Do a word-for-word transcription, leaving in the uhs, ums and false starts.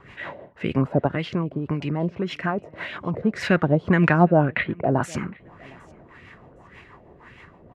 wegen Verbrechen gegen die Menschlichkeit und Kriegsverbrechen im Gaza-Krieg erlassen.